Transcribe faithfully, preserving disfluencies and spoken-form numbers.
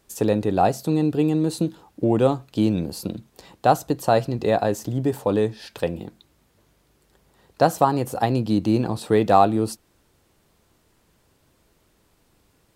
exzellente Leistungen bringen müssen oder gehen müssen. Das bezeichnet er als liebevolle Strenge. Das waren jetzt einige Ideen aus Ray Dalios